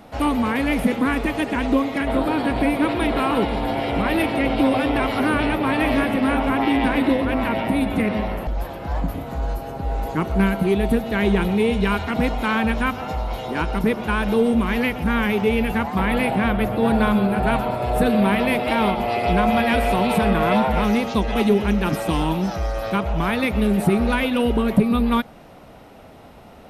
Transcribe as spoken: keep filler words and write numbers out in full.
ต้องหมายเลขสิบห้าจักรจันทร์ดวงจันทร์สุภาพสตรีครับไม่เบาหมายเลขเจ็ดอยู่อันดับห้าและหมายเลขห้าสิบห้าการบินไทยอยู่อันดับที่เจ็ดกับนาทีระทึกใจอย่างนี้อย่ากระพริบตานะครับอย่ากระพริบตาดูหมายเลขห้าให้ดีนะครับหมายเลขห้าเป็นตัวนำนะครับซึ่งหมายเลขเก้านำมาแล้วสองสนามคราวนี้ตกไปอยู่อันดับสองกับหมายเลขหนึ่งสิงห์ไลโลเบอร์ทิ้งน้องน้อย